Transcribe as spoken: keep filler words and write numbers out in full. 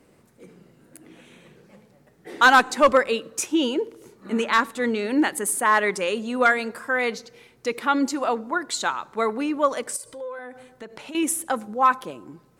On October eighteenth, in the afternoon, that's a Saturday, you are encouraged to come to a workshop where we will explore the pace of walking